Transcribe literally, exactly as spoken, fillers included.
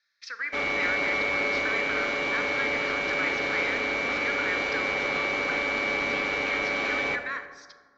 Cerebral barrier to prescriber, outline a customized plan, clear milestones along the way. See if you get to feeling your best.